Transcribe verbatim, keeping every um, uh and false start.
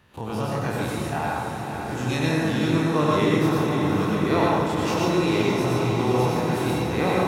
법에서 택할 수 있습니다. 그 중에는 이유는 예비 사성이 물론이고요. 신고등이 예비 사성도 택할 수 있는데요.